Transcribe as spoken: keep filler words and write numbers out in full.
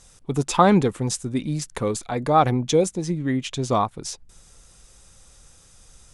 With a time difference to the East Coast, I got him just as he reached his office.